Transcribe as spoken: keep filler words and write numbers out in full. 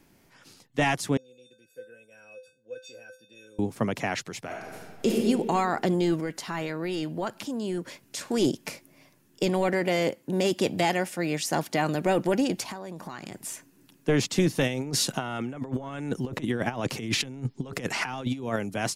That's when you need to be figuring out what you have to do from a cash perspective. If you are a new retiree, what can you tweak in order to make it better for yourself down the road? What are you telling clients? There's two things. Um, number one, look at your allocation. Look at how you are investing.